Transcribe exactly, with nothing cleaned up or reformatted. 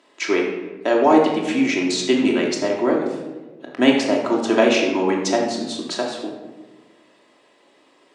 Tree, their wider diffusion stimulates their growth and makes their cultivation more intense and successful.